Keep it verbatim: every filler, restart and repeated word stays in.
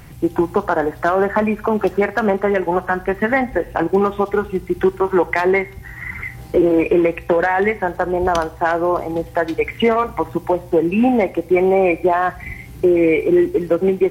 instituto para el Estado de Jalisco, aunque ciertamente hay algunos antecedentes. Algunos otros institutos locales eh, electorales han también avanzado en esta dirección. Por supuesto el I N E, que tiene ya eh, el, el dos mil